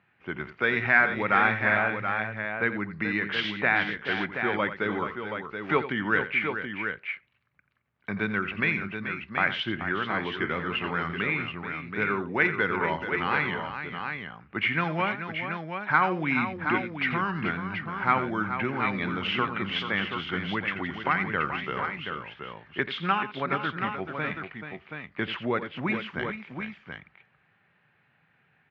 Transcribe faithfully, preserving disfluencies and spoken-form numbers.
That if they had what I had, they would be ecstatic. They would feel like they were filthy rich. Filthy rich. And then there's me. And then there's me. I sit here and I look at others around me that are way better off than I am. But you know what? But you know what? How we determine how we're doing in the circumstances in which we find ourselves, it's not what other people think. It's what we think.